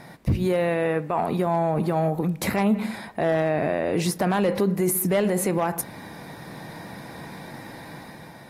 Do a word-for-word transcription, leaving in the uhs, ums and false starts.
Puis, euh, bon, ils ont, ils ont craint euh, justement le taux de décibels de ces voitures.